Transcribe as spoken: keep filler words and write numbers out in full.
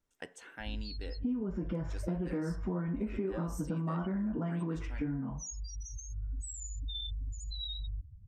a tiny bit. He was a guest Just editor like for an issue of the Modern Language Journal.